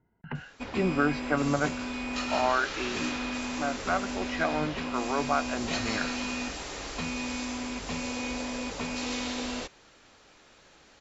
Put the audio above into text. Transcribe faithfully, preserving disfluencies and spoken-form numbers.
Inverse kinematics are a mathematical challenge for robot engineers.